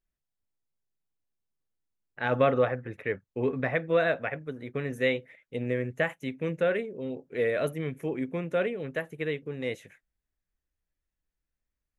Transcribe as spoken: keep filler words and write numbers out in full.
انا برضه بحب الكريب، وبحب بقى بحب يكون ازاي، ان من تحت يكون طري و- آه، قصدي من فوق يكون طري ومن تحت كده يكون ناشف.